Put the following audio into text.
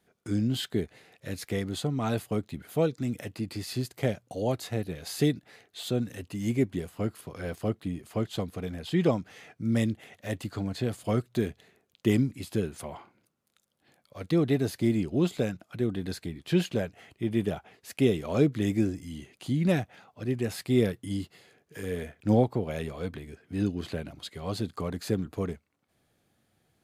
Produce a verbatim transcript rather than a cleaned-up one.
ønske at skabe så meget frygt i befolkningen, at de til sidst kan overtage deres sind, sådan at de ikke bliver frygt for, øh, frygtelig, frygtsomme for den her sygdom, men at de kommer til at frygte dem i stedet for. Og det var det, der skete i Rusland, og det var det, der skete i Tyskland. Det er det, der sker i øjeblikket i Kina, og det, der sker i øh, Nordkorea i øjeblikket. Hvide Rusland er måske også et godt eksempel på det.